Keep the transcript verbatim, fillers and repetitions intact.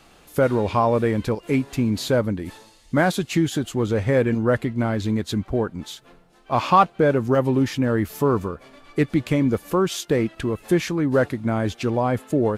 federal holiday until eighteen seventy, Massachusetts was ahead in recognizing its importance. A hotbed of revolutionary fervor, it became the first state to officially recognize July fourth